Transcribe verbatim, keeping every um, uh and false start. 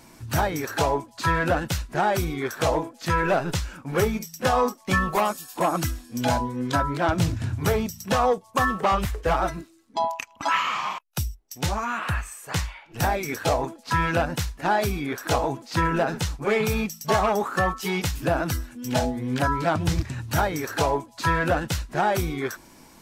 太好吃了，太好吃了，味道顶呱呱，啊啊啊，味道棒棒的。哇塞，太好吃了，太好吃了，味道好极了，啊啊啊，太好吃了，太。